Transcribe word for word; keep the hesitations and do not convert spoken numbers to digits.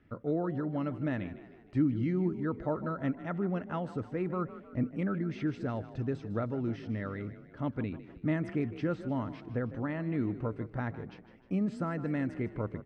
or you're one of many, do you, your partner, and everyone else a favor and introduce yourself to this revolutionary company. Manscaped just launched their brand new Perfect Package. Inside the Manscaped Perfect